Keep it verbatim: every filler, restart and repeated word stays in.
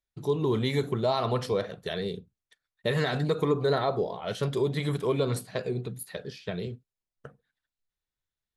كله والليجا كلها على ماتش واحد يعني ايه؟ يعني احنا قاعدين ده كله بنلعبه علشان تقول تيجي بتقول لي انا استحق وانت ما بتستحقش يعني ايه؟